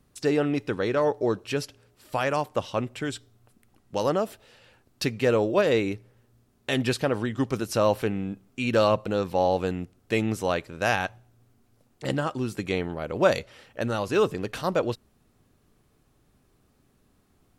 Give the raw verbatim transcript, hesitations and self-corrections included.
stay underneath the radar or just fight off the hunters well enough to get away and just kind of regroup with itself and eat up and evolve and things like that and not lose the game right away. And that was the other thing. The combat was